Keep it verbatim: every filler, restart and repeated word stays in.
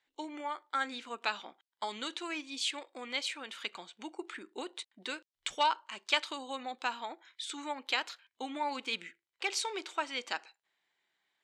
Au moins un livre par an. En auto-édition, on est sur une fréquence beaucoup plus haute de trois à quatre romans par an, souvent quatre, au moins au début. Quelles sont mes trois étapes ?